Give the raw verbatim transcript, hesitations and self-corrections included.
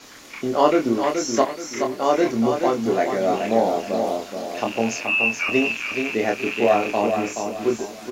In order to, in order to, so, so, in order to move on to like a more of a kampong, I think they have to put all these wood